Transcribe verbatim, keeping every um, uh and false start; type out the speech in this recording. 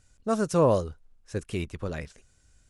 "Not at all," said Katy, politely.